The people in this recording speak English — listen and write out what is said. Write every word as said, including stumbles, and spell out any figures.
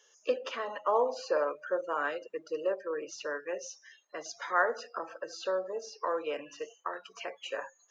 It can also provide a delivery service as part of a service-oriented architecture.